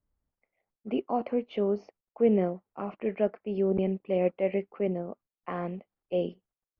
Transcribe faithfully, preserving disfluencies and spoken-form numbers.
The author chose Quinnell after rugby union player Derek Quinnell and A.